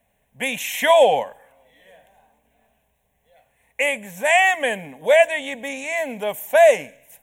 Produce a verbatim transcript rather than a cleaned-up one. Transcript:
Be sure. Examine whether you be in the faith.